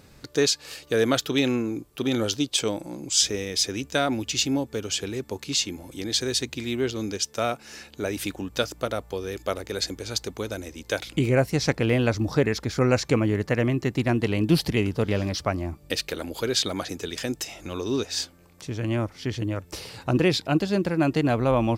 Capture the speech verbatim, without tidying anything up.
Y además tú bien, tú bien lo has dicho, se, se edita muchísimo pero se lee poquísimo, y en ese desequilibrio es donde está la dificultad para poder para que las empresas te puedan editar. Y gracias a que leen las mujeres, que son las que mayoritariamente tiran de la industria editorial en España. Es que la mujer es la más inteligente, no lo dudes. Sí señor, sí señor. Andrés, antes de entrar en antena hablábamos